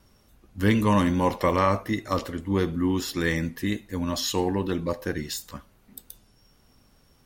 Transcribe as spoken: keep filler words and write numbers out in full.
Vengono immortalati altri due blues lenti e un assolo del batterista.